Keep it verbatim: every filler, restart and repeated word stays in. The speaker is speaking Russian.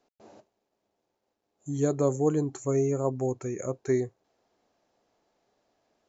Я доволен твоей работой, а ты?